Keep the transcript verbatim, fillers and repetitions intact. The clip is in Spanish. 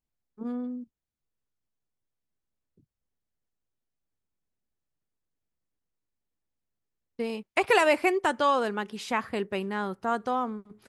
Mm, sí. Es que la vejenta todo, el maquillaje, el peinado, estaba todo.